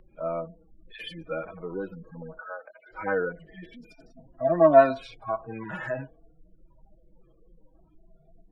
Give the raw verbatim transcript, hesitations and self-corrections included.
uh, issues that have arisen from our current higher education system? I don't know how this popped in my head.